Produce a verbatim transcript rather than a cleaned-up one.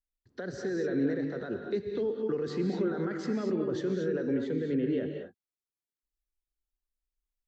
de la minera estatal. Esto lo recibimos con la máxima preocupación desde la Comisión de Minería.